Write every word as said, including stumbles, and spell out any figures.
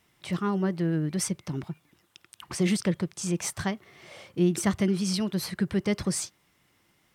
Turin au mois de, de septembre. C'est juste quelques petits extraits et une certaine vision de ce que peut être aussi